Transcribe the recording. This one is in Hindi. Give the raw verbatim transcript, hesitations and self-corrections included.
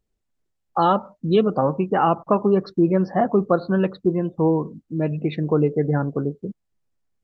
आप ये बताओ कि क्या आपका कोई एक्सपीरियंस है, कोई पर्सनल एक्सपीरियंस हो मेडिटेशन को लेके, ध्यान को लेके।